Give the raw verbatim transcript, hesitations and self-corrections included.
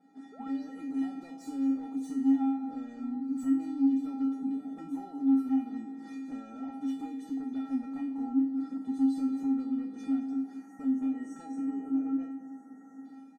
Uh, ik begrijp dat uh, ook het C D A uh, van mening is dat het een volgende vergadering uh, als bespreekstuk op de agenda kan komen. Dus dan stel ik voor dat we dat besluiten.